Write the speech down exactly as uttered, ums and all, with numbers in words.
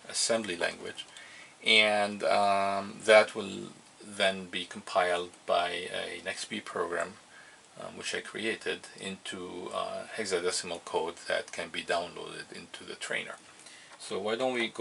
assembly language, and um, that will then be compiled by an X P program um, which I created into uh, hexadecimal code that can be downloaded into the trainer. So why don't we go